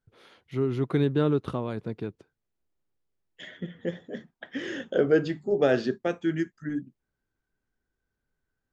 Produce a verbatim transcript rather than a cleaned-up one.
Je, je connais bien le travail, t'inquiète. Eh ben, du coup, bah, j'ai pas tenu plus